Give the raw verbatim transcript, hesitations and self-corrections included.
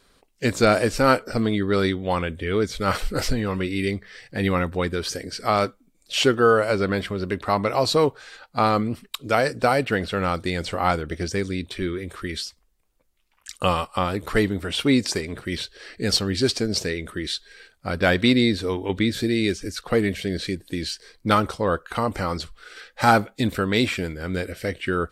It's uh, it's not something you really want to do. It's not something you want to be eating, and you want to avoid those things. Uh, sugar, as I mentioned, was a big problem, but also um, diet diet drinks are not the answer either, because they lead to increased uh, uh, craving for sweets. They increase insulin resistance. They increase uh, diabetes, o- obesity. It's it's quite interesting to see that these non-caloric compounds have information in them that affect your